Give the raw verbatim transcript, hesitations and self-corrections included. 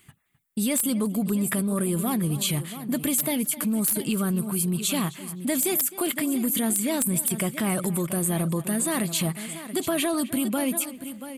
Если бы губы Никанора Ивановича, да приставить к носу Ивана Кузьмича, да взять сколько-нибудь развязности, какая у Балтазара Балтазарыча, да, пожалуй, прибавить